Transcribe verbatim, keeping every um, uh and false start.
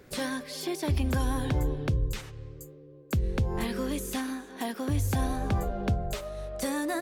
첫 시작인 걸 알고 있어 알고 있어